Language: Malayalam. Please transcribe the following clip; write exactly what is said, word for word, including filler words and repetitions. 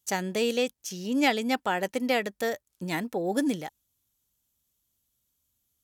ചന്തയിലെ ചീഞ്ഞളിഞ്ഞ പഴത്തിൻറെ അടുത്ത് ഞാൻ പോകുന്നില്ല.